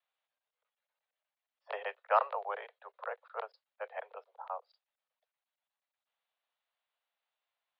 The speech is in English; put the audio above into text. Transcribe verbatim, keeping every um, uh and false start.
They had gone away to breakfast at Henderson House.